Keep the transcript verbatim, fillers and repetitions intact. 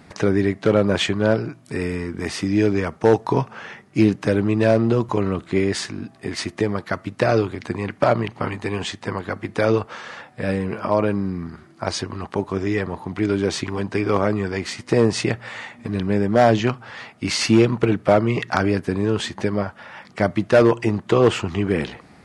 Nuestra directora nacional eh, decidió de a poco ir terminando con lo que es el, el sistema capitado que tenía el PAMI. El PAMI tenía un sistema capitado, eh, ahora en, hace unos pocos días hemos cumplido ya cincuenta y dos años de existencia en el mes de mayo, y siempre el PAMI había tenido un sistema capitado en todos sus niveles.